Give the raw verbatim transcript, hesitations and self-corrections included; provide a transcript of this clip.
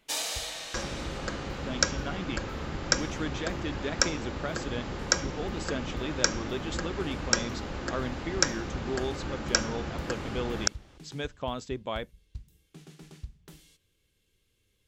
nineteen ninety, which rejected decades of precedent to hold essentially that religious liberty claims are inferior to rules of general applicability. Smith caused a by